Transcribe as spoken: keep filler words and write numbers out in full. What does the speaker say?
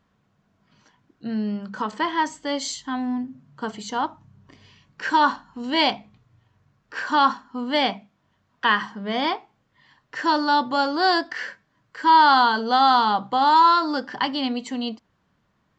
کافه هستش، همون کافی شاپ. kahve kahve قهوه. کلابالک کلابالک. اگه نمیتونید